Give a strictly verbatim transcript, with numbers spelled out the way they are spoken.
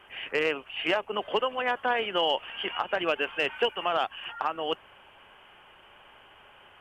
えー、主役の子ども屋台のあたりはですね、ちょっとまだあの